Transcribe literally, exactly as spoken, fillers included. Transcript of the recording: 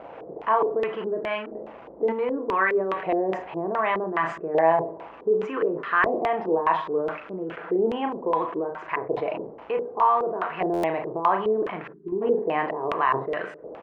Outbreaking the bank, the new L'Oreal Paris Panorama Mascara gives you a high-end lash look in a premium gold luxe packaging. It's all about panoramic volume and fully fanned out lashes.